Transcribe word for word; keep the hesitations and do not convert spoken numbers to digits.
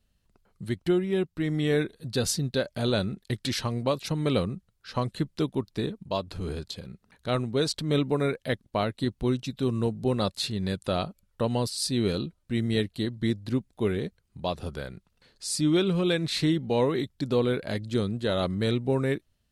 ভিক্টোরিয়ার premier Jacinta Alan একটি সংবাদ সম্মেলন সংক্ষিপ্ত করতে বাধ্য হয়েছেন, কারণ ওয়েস্ট মেলবোর্নের এক পার্কে পরিচিত নব্য-নাৎসি নেতা টমাস সিওয়েল প্রিমিয়ারকে বিদ্রূপ করে বাধা দেন। সিওয়েল হলেন সেই বড় একটি দলের একজন যারা মেলবোর্নের